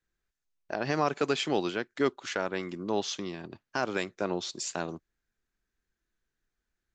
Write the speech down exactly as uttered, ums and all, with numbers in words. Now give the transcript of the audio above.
Yani hem arkadaşım olacak, gökkuşağı renginde olsun yani. Her renkten olsun isterdim.